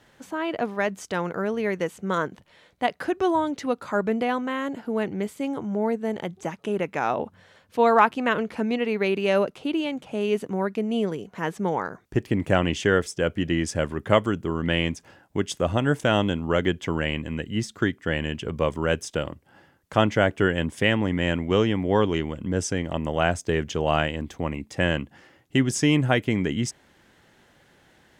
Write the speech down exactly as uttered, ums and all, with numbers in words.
Side of Redstone earlier this month that could belong to a Carbondale man who went missing more than a decade ago. For Rocky Mountain Community Radio, K D N K's Morgan Neely has more. Pitkin County Sheriff's deputies have recovered the remains, which the hunter found in rugged terrain in the East Creek drainage above Redstone. Contractor and family man William Worley went missing on the last day of July in twenty ten. He was seen hiking the east